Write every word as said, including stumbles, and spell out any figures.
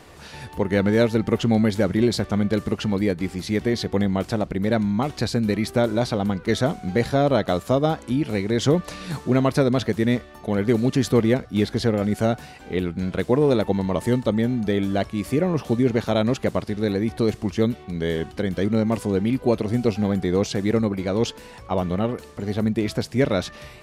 porque a mediados del próximo mes de abril, exactamente el próximo día diecisiete, se pone en marcha la primera marcha senderista, la salamanquesa, Béjar a Calzada y regreso. Una marcha además que tiene, como les digo, mucha historia, y es que se organiza el recuerdo de la conmemoración también de la que hicieron los judíos bejaranos, que a partir del edicto de expulsión de treinta y uno de marzo de mil cuatrocientos noventa y dos se vieron obligados a abandonar precisamente estas tierras.